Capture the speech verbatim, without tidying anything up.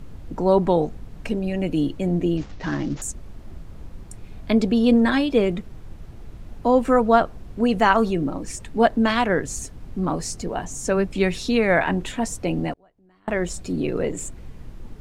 global community in these times, and to be united over what we value most, what matters most to us. So if you're here, I'm trusting that what matters to you is